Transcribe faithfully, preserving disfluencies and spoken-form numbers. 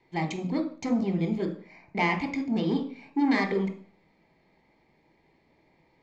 và Trung Quốc trong nhiều lĩnh vực đã thách thức Mỹ, nhưng mà đồng